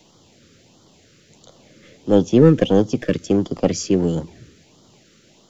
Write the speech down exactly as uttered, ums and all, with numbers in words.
найти в интернете картинки красивые.